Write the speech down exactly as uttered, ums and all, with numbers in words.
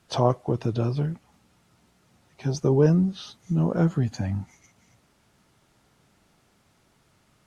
talk with the desert, because the winds know everything.